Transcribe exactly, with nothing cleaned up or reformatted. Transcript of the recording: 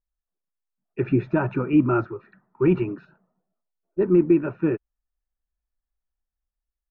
If you start your emails with greetings, let me be the first.